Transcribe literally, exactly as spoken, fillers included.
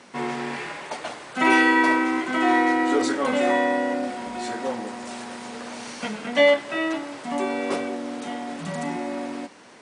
Giro secondo. Secondo.